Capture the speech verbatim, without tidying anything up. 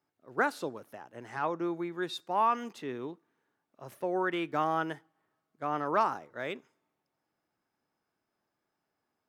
wrestle with that? And how do we respond to authority gone, gone awry, right?